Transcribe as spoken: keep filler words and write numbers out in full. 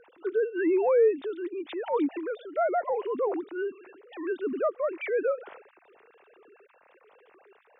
这正是因为这是一起爱情的时代来构筑的物质，其实是比较短缺的。